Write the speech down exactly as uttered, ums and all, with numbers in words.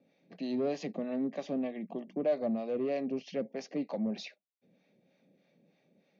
Actividades económicas son agricultura, ganadería, industria, pesca y comercio.